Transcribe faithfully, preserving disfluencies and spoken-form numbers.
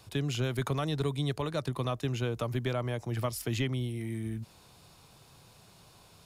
tym, że wykonanie drogi nie polega tylko na tym, że tam wybieramy jakąś warstwę ziemi,